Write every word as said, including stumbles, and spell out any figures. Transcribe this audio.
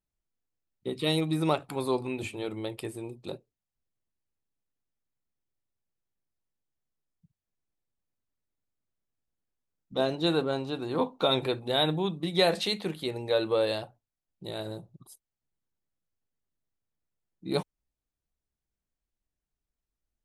Geçen yıl bizim hakkımız olduğunu düşünüyorum ben kesinlikle. Bence de bence de yok kanka. Yani bu bir gerçeği Türkiye'nin galiba ya. Yani yok